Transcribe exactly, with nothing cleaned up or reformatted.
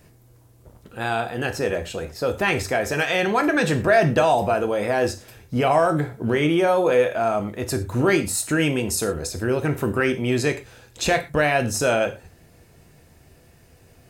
Uh, and that's it, actually. So thanks, guys. And and I wanted to mention Brad Dahl, by the way, has Yarg Radio. It, um, it's a great streaming service. If you're looking for great music, check Brad's uh,